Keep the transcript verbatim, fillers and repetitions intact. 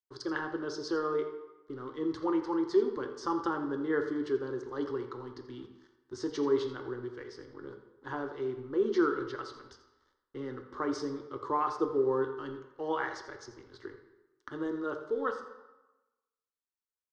if it's going to happen necessarily, you know, in twenty twenty-two, but sometime in the near future, that is likely going to be the situation that we're going to be facing. We're going to have a major adjustment in pricing across the board in all aspects of the industry. And then the fourth